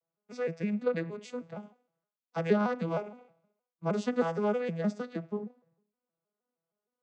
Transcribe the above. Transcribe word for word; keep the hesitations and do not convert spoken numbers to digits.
అయితే ఇంట్లోనే కూర్చుంటా. అదే ఆదివారం, మరుసటి ఆదివారం ఏం చేస్తా చెప్పు?